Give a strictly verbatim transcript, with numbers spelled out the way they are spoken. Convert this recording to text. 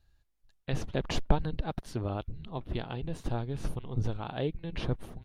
Es bleibt spannend abzuwarten, ob wir eines Tages von unserer eigenen Schöpfung